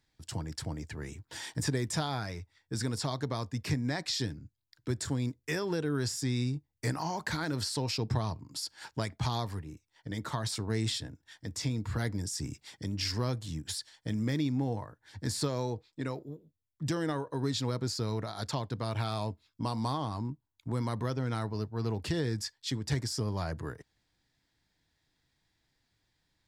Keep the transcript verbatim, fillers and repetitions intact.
of twenty twenty-three. And today, Ty is going to talk about the connection between illiteracy and all kind of social problems like poverty and incarceration and teen pregnancy and drug use and many more. And so, you know, during our original episode, I talked about how my mom, when my brother and I were, were little kids, she would take us to the library.